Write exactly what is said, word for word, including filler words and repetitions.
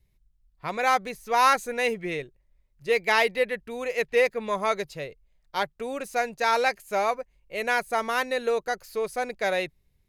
हमरा विश्वास नहि भेल जे गाइडेड टूर एतेक महग छै आ टूर संचालक सब एना सामान्य लोकक शोषण करथि।